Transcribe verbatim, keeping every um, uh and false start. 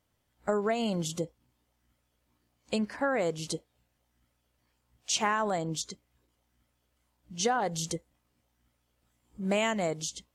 arranged, encouraged, challenged, judged, managed,